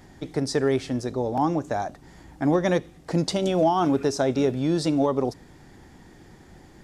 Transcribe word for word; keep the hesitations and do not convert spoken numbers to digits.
considerations that go along with that. And we're going to continue on with this idea of using orbital